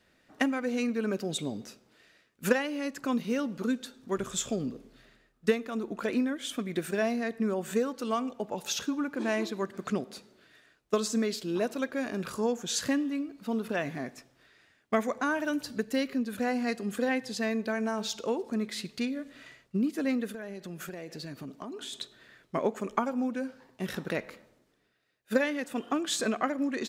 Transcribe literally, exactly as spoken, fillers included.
en waar we heen willen met ons land. Vrijheid kan heel bruut worden geschonden. Denk aan de Oekraïners, van wie de vrijheid nu al veel te lang op afschuwelijke wijze wordt beknot. Dat is de meest letterlijke en grove schending van de vrijheid. Maar voor Arendt betekent de vrijheid om vrij te zijn daarnaast ook, en ik citeer, niet alleen de vrijheid om vrij te zijn van angst, maar ook van armoede en gebrek. Vrijheid van angst en armoede is